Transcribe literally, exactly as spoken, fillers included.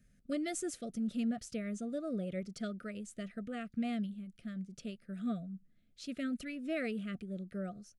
When Missus Fulton came upstairs a little later to tell Grace that her black mammy had come to take her home, she found three very happy little girls,